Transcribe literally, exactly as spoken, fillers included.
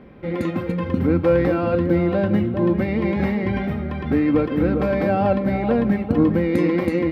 കൃപയാൽ നിലനിൽക്കുമേ, ദൈവകൃപയാൽ നിലനിൽക്കുമേ.